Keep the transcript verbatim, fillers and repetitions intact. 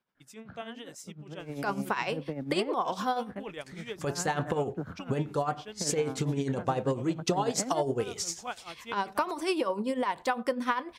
Cần phải tiến bộ hơn. For example, when God said to me in the Bible, rejoice always. À, có một thí dụ như là trong Kinh Thánh,